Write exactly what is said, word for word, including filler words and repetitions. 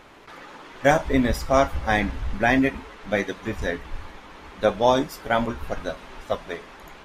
Wrapped in a scarf and blinded by the blizzard, the boy scrambled for the subway.